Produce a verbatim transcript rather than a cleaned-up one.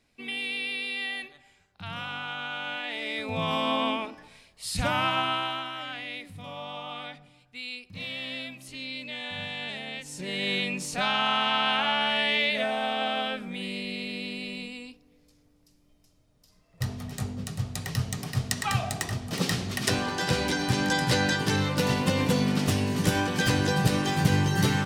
I won't sigh for the emptiness inside of me. Oh!